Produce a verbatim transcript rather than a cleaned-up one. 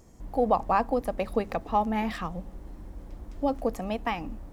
กูบอกว่ากูจะไปคุยกับพ่อแม่เขาว่ากูจะไม่แต่ง